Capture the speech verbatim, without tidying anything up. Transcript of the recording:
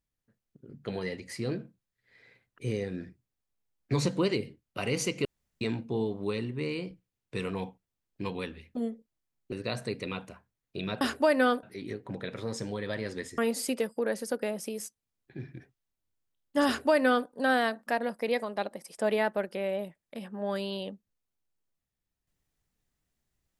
como de adicción. Eh, no se puede. Parece que el tiempo vuelve, pero no, no vuelve. Mm. Desgasta y te mata. Y Ah, mata. bueno, Y como que la persona se muere varias veces. ay, sí, te juro, es eso que decís. Ujú. Ah, Sí. bueno, nada, Carlos, quería contarte esta historia porque es muy